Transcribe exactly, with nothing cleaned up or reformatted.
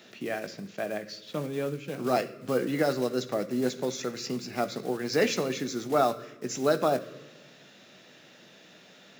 U P S and FedEx. Some of the others, yeah. Right, but you guys love this part. The U S Postal Service seems to have some organizational issues as well. It's led by a